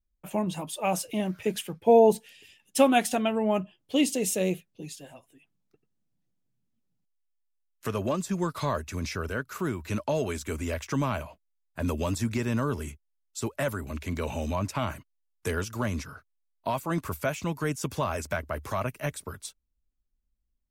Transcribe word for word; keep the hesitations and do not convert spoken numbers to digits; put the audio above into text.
platforms, helps us and picks for polls. Until next time, everyone, please stay safe, please stay healthy. For the ones who work hard to ensure their crew can always go the extra mile, and the ones who get in early so everyone can go home on time, there's Grainger, offering professional-grade supplies backed by product experts